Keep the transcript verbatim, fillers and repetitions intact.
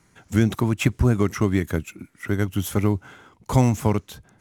wyjątkowo ciepłego człowieka, człowieka, który stwarzał komfort